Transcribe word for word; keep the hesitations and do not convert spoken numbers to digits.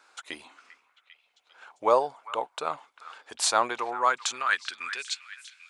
Well, Doctor, it sounded all right tonight, didn't it?